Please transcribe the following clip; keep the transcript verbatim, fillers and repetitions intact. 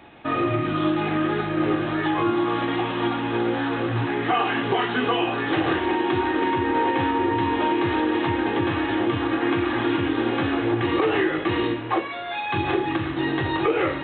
Time marches on.